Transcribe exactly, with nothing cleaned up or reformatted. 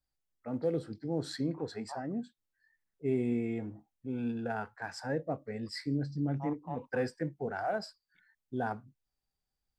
pronto de los últimos cinco o seis años. Eh, La Casa de Papel, si no estoy mal, tiene como tres temporadas. La